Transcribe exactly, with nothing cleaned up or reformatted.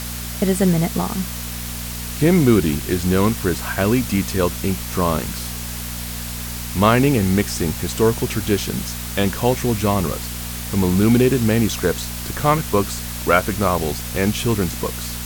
It is a minute long. Kim Moody is known for his highly detailed ink drawings. Mining and mixing historical traditions and cultural genres, from illuminated manuscripts to comic books, graphic novels, and children's books.